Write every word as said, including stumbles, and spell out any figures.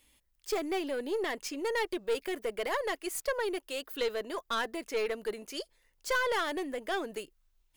చెన్నైలోని నా చిన్ననాటి బేకర్ దగ్గర నాకిష్టమైన కేక్ ఫ్లేవర్ను ఆర్డర్ చేయడం గురించి చాలా ఆనందంగా ఉంది.